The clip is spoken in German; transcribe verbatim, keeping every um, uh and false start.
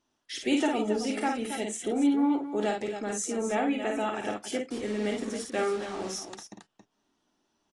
Spätere Musiker wie Fats Domino oder Big Maceo Merriweather adaptierten Elemente des Barrelhouse.